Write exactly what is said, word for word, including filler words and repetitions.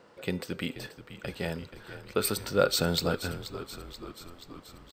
into the beat again. Let's listen to that. Sounds like that.